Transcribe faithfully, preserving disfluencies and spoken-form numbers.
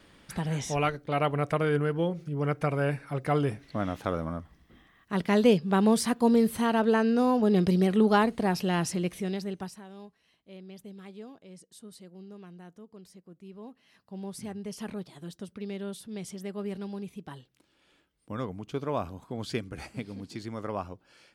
Buenas tardes. Hola, Clara, buenas tardes de nuevo y buenas tardes, alcalde. Buenas tardes, Manuel. Alcalde, vamos a comenzar hablando, bueno, en primer lugar, tras las elecciones del pasado eh, mes de mayo, es su segundo mandato consecutivo. ¿Cómo se han desarrollado estos primeros meses de gobierno municipal? Bueno, con mucho trabajo, como siempre, con muchísimo trabajo.